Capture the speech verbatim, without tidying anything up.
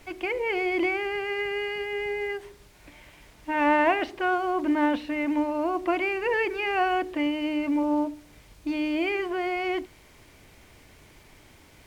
ліс, а чтоб нашему пригнятому язык